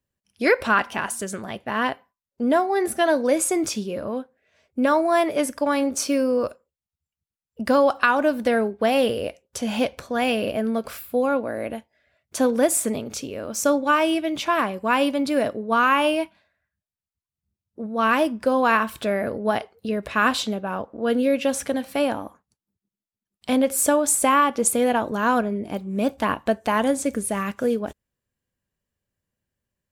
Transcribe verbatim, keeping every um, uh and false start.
Your podcast isn't like that. No one's going to listen to you. No one is going to go out of their way to hit play and look forward to listening to you. So why even try? Why even do it? Why, why go after what you're passionate about when you're just going to fail? And it's so sad to say that out loud and admit that, but that is exactly what